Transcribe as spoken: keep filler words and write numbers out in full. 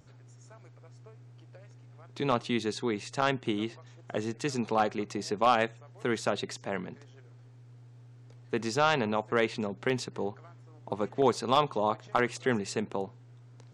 Do not use a Swiss timepiece, as it isn't likely to survive through such experiment. The design and operational principle of a quartz alarm clock are extremely simple.